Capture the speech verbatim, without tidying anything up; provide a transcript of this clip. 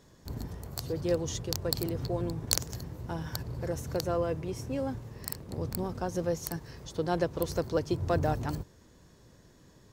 Все девушке по телефону а, рассказала, объяснила. Вот, ну, оказывается, что надо просто платить по датам.